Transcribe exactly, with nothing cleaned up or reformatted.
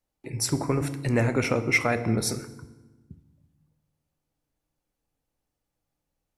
in Zukunft energischer beschreiten müssen.